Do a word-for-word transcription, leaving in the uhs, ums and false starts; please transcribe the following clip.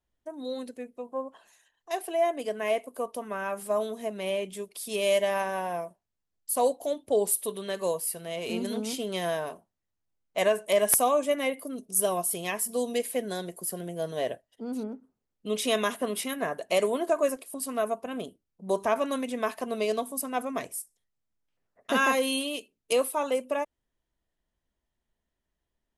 Era muito pipoco. Aí eu falei, "Ah, amiga, na época eu tomava um remédio que era só o composto do negócio, né? Ele não Uhum. tinha. Era, era só o genéricozão, assim, ácido mefenâmico, se eu não me engano, era. Uhum. Não tinha marca, não tinha nada. Era a única coisa que funcionava pra mim. Botava nome de marca no meio, não funcionava mais. Aí eu falei pra